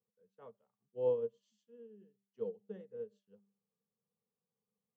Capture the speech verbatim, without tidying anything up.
的校长。我是九岁的时